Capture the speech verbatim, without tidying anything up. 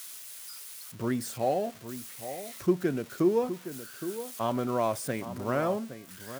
Breece Hall, Breece Hall, Puka Nacua, Puka Nacua, Amon-Ra Saint Brown, Brown,